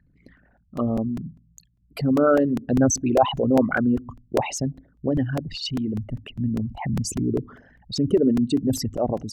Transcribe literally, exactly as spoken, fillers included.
كمان الناس بيلاحظوا نوم عميق وأحسن، وأنا هذا الشيء اللي متأكد منه متحمس له، عشان كذا من جد نفسي أتعرض